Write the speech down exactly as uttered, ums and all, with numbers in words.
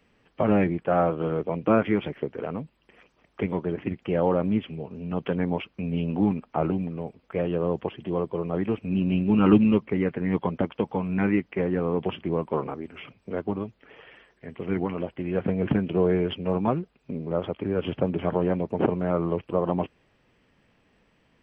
para evitar contagios, etcétera, ¿no? Tengo que decir que ahora mismo no tenemos ningún alumno que haya dado positivo al coronavirus, ni ningún alumno que haya tenido contacto con nadie que haya dado positivo al coronavirus, ¿de acuerdo? Entonces, bueno, la actividad en el centro es normal, las actividades se están desarrollando conforme a los programas